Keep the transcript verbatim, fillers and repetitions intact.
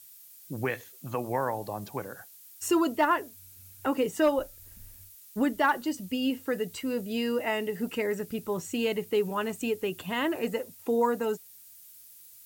with the world on Twitter. So would that, okay, so would that just be for the two of you, and who cares if people see it? If they want to see it, they can? Or is it for those